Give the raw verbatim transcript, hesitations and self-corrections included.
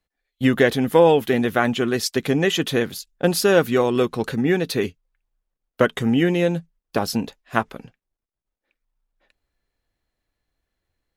You get involved in evangelistic initiatives and serve your local community. But communion doesn't happen.